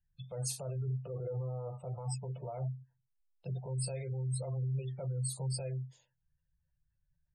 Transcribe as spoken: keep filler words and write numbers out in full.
que participarem do programa Farmácia Popular, tanto conseguem alguns, alguns medicamentos, conseguem